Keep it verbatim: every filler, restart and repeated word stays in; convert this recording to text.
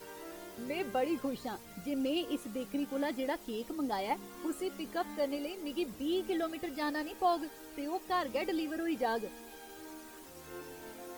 में बड़ी खुश आं जे में इस बेकरी कोला जेह्ड़ा केक मंगाया उसी पिकअप करने लेई मिगी बीह् किलोमीटर जाना नहीं पौग ते ओह् घर गै डिलीवर होई जाग।